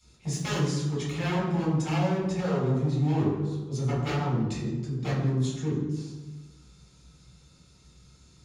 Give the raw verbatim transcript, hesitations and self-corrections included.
His face, which carried the entire tale of his years, was of a brown tint of Dublin streets.